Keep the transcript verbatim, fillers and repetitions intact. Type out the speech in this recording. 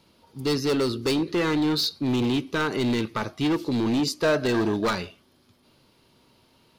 Desde los veinte años milita en el Partido Comunista de Uruguay.